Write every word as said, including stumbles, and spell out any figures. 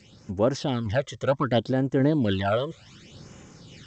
वर्शाम ह्या चित्रपटांतल्यान तिणें मल्याळम